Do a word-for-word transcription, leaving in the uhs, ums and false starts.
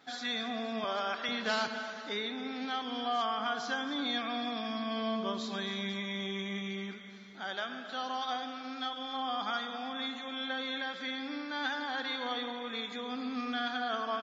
نفس واحدة إن الله سميع بصير ألم تر أن الله يولج الليل في النهار ويولج النهار